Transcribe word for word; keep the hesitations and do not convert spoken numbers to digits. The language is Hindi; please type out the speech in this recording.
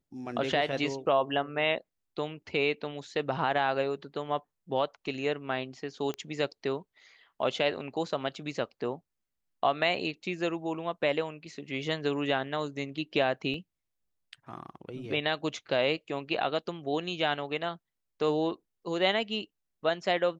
और मंडे को शायद शायद जिस वो। प्रॉब्लम में तुम थे तुम उससे बाहर आ गए हो, तो तुम अब बहुत क्लियर माइंड से सोच भी सकते हो और शायद उनको समझ भी सकते हो। और मैं एक चीज जरूर बोलूंगा, पहले उनकी सिचुएशन जरूर जानना उस दिन की क्या थी, हाँ वही है। बिना कुछ कहे, क्योंकि अगर तुम वो नहीं जानोगे ना, तो वो होता है ना कि वन साइड ऑफ